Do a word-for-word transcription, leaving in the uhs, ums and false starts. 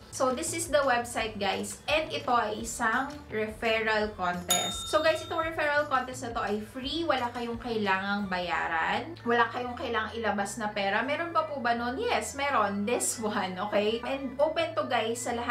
So, this is the website, guys. And ito ay isang referral contest. So, guys, itong referral contest na to ay free. Wala kayong kailangang bayaran. Wala kayong kailangang ilabas na pera. Meron pa po ba nun? Yes, meron. This one, okay? And open to, guys, sa lahat